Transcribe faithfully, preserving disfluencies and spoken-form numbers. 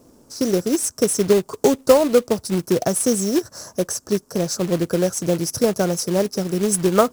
Les risques, c'est donc autant d'opportunités à saisir, explique la Chambre de commerce et d'industrie internationale qui organise demain